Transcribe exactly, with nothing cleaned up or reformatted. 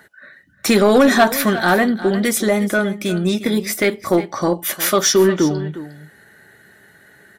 Tirol hat von allen Bundesländern die niedrigste Pro-Kopf-Verschuldung.